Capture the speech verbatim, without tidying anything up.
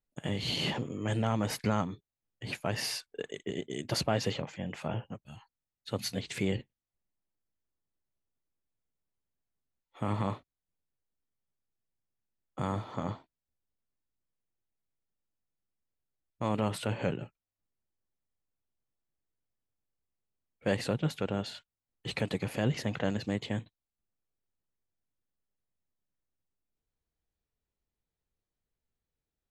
Ich, mein Name ist Lam. Ich weiß, äh, das weiß ich auf jeden Fall, aber sonst nicht viel. Aha, aha. Oder aus der Hölle. Vielleicht solltest du das. Ich könnte gefährlich sein, kleines Mädchen.